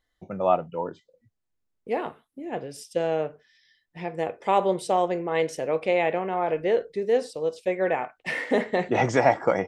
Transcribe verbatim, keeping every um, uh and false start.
opened a lot of doors for me. Yeah, yeah, just uh, have that problem-solving mindset. Okay, I don't know how to do, do this, so let's figure it out. Yeah, exactly.